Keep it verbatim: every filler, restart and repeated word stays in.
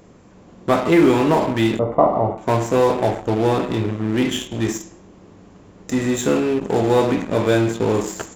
but it will not be a part of Council of the World in which this decision over big events was